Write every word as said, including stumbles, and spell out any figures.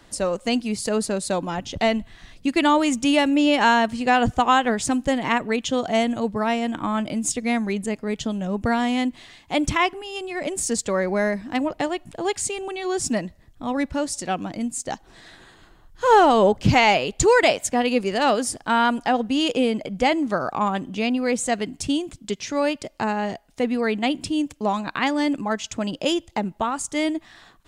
So thank you so, so, so much. And you can always D M me uh, if you got a thought or something at Rachel N. O'Brien on Instagram. Reads like Rachel No Bryan. And tag me in your Insta story where I, I like I like seeing when you're listening. I'll repost it on my Insta. Okay, tour dates. Got to give you those. Um, I will be in Denver on January seventeenth, Detroit, uh, February nineteenth, Long Island, March twenty-eighth, and Boston